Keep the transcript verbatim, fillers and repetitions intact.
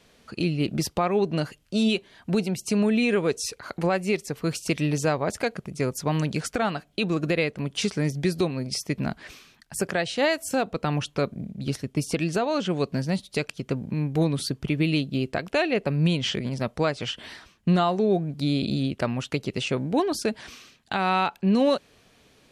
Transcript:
или беспородных, и будем стимулировать владельцев их стерилизовать, как это делается во многих странах, и благодаря этому численность бездомных действительно сокращается, потому что если ты стерилизовал животное, значит, у тебя какие-то бонусы, привилегии и так далее, там меньше, не знаю, платишь налоги и там, может, какие-то еще бонусы, но